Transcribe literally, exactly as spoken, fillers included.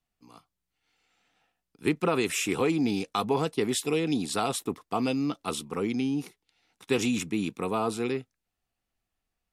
Vypravivši hojný a bohatě vystrojený zástup pamen a zbrojných, kteříž by ji provázeli,